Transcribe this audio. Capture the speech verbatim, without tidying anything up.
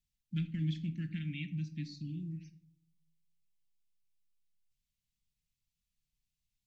da forma de comportamento das pessoas.